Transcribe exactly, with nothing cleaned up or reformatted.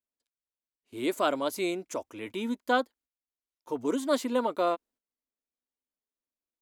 हे फार्मासींत चॉकलेटीय विकतात? खबरूच नाशिल्लें म्हाका.